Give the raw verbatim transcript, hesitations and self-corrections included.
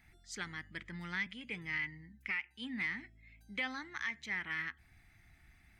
Selamat bertemu lagi dengan Kak Ina dalam acara